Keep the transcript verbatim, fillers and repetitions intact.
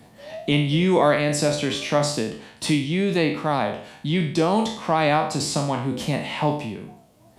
In you our ancestors trusted. To you they cried. You don't cry out to someone who can't help you.